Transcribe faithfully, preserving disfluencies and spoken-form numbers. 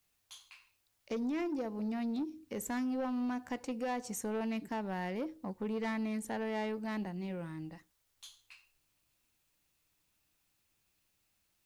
Ennyanja Bunyonyi esangibwa mu makkati ga Kisoro ne Kabale okuliraana ensalo ya Uganda ne Rwanda.